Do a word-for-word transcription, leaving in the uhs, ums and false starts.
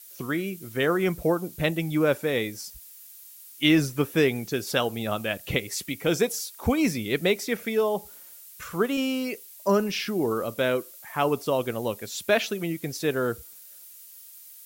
three very important pending U F As is the thing to sell me on that case, because it's queasy. It makes you feel pretty unsure about how it's all going to look, especially when you consider